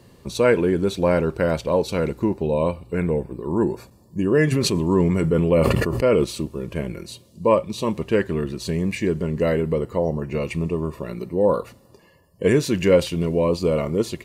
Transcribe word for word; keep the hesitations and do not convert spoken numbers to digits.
Unsightly, this ladder passed outside a cupola and over the roof. The arrangements of the room had been left to Perpetta's superintendence, but in some particulars, it seems, she had been guided by the calmer judgment of her friend the dwarf. At his suggestion it was that on this occasion